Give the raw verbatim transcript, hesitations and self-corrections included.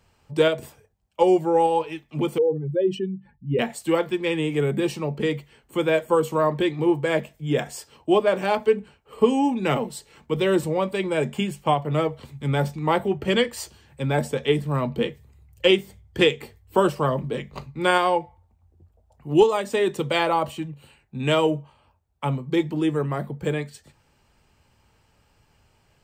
depth overall with the organization? Yes. Do I think they need to get an additional pick for that first round pick? Move back? Yes. Will that happen? Who knows? But there is one thing that keeps popping up, and that's Michael Penix, and that's the eighth round pick. Eighth pick. First round pick. Now, will I say it's a bad option? No. I'm a big believer in Michael Penix.